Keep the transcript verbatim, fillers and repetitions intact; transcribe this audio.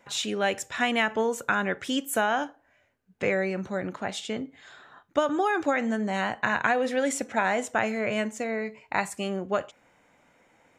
She likes pineapples on her pizza. Very important question. But more important than that, I was really surprised by her answer asking what